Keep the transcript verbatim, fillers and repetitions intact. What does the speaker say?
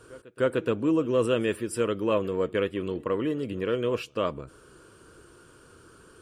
как это было глазами офицера Главного оперативного управления Генерального штаба.